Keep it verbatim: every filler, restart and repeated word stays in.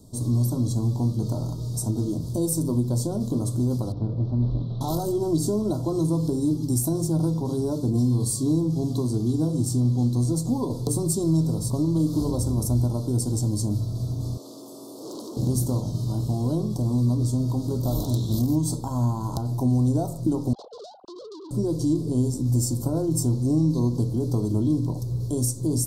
Nuestra misión completada bastante bien. Esa es la ubicación que nos pide para hacer esa misión. Ahora hay una misión la cual nos va a pedir distancia recorrida teniendo cien puntos de vida y cien puntos de escudo. Son cien metros. Con un vehículo va a ser bastante rápido hacer esa misión. Listo. Ahí, como ven, tenemos una misión completada. Venimos a comunidad. Lo que pide aquí es descifrar el segundo decreto del Olimpo. Es este.